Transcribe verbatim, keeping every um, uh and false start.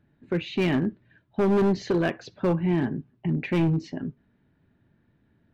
For Xian, Holman selects Po Han and trains him.